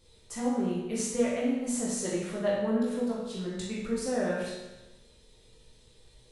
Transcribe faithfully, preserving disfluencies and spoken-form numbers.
Tell me, is there any necessity for that wonderful document to be preserved?